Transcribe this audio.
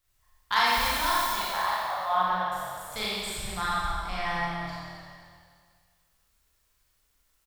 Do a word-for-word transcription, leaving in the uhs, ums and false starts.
I did not do that. A lot of things came up, and